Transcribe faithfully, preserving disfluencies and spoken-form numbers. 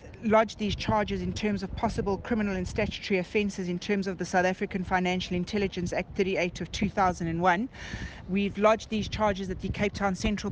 lodge these charges in terms of possible criminal and statutory offences in terms of the South African Financial Intelligence Act thirty-eight of two thousand one. We've lodged these charges at the Cape Town Central